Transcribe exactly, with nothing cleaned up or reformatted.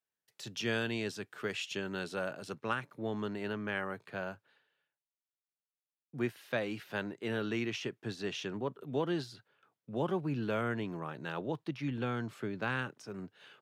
to journey as a Christian, as a as a black woman in America with faith and in a leadership position? What what is what are we learning right now? What did you learn through that? And